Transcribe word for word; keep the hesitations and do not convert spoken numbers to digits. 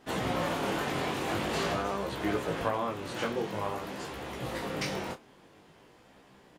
Wow, it's beautiful prawns, jumbo prawns.